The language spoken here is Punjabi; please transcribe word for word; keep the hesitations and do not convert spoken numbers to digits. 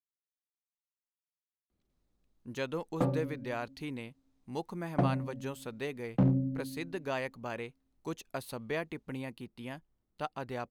ਜਦੋਂ ਉਸ ਦੇ ਵਿਦਿਆਰਥੀ ਨੇ ਮੁੱਖ ਮਹਿਮਾਨ ਵਜੋਂ ਸੱਦੇ ਗਏ ਪ੍ਰਸਿੱਧ ਗਾਇਕ ਬਾਰੇ ਕੁੱਝ ਅਸੱਭਿਆ ਟਿੱਪਣੀਆਂ ਕੀਤੀਆਂ ਤਾਂ ਅਧਿਆਪਕ